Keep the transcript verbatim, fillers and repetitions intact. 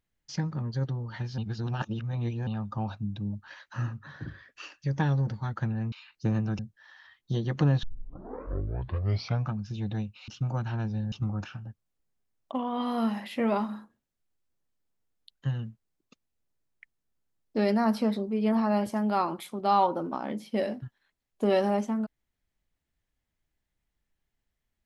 香港热度还是有的时候拉比那个热点要高很多。就大陆的话，可能人人都也也不能说，我觉得香港是绝对听过他的人听过他的。哦，是吧？嗯，对，那确实，毕竟他在香港出道的嘛，而且，对，他在香港。